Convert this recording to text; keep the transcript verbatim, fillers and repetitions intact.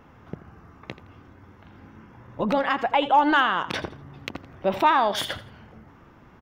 We're going after eight or nine. But fast.